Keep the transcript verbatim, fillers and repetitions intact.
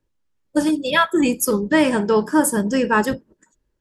而且你要自己准备很多课程，对吧？就